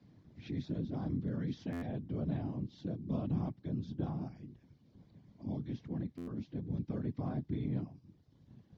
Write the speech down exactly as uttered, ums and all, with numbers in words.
She says, I'm very sad to announce that Bud Hopkins died August twenty-first at one thirty-five p.m.